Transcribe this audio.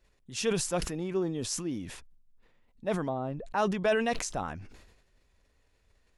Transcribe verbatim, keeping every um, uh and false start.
You should have stuck the needle in your sleeve. Never mind, I'll do better next time.